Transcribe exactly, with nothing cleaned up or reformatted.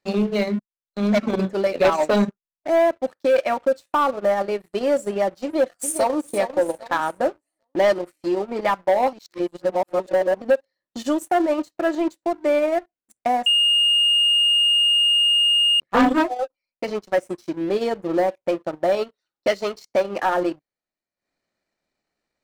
Uhum. É muito legal. É, porque é o que eu te falo, né? A leveza e a diversão que é colocada, né, no filme, ele aborda de uma forma justamente para a gente poder é, uhum. que a gente vai sentir medo, né? Que tem também, que a gente tem a alegria